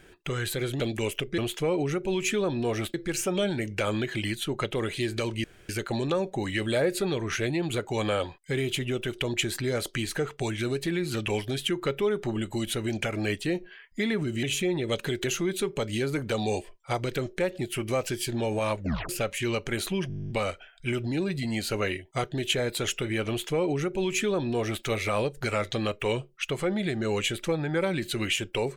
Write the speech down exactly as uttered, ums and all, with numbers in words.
То есть размен доступа уже получило множество персональных данных лиц, у которых есть долги за коммуналку, является нарушением закона. Речь идет и в том числе о списках пользователей с задолженностью, которые публикуются в интернете или вывешивание в открытые в подъездах домов. Об этом в пятницу двадцать седьмого августа сообщила пресс-служба Людмилы Денисовой. Отмечается, что ведомство уже получило множество жалоб граждан на то, что фамилия, имя, отчество, номера лицевых счетов